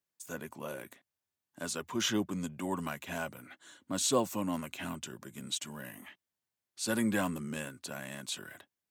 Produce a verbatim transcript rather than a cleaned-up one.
Aesthetic leg. As I push open the door to my cabin, my cell phone on the counter begins to ring. Setting down the mint, I answer it.